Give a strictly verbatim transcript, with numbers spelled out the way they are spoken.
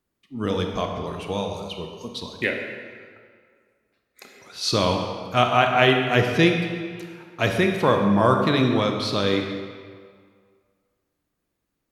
really popular as well, is what it looks like. Yeah. So I, I, I think, I think for a marketing website,